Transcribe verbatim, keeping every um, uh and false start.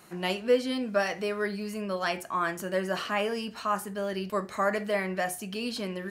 night vision, but they were using the lights on, so there's a highly possibility for part of their investigation, the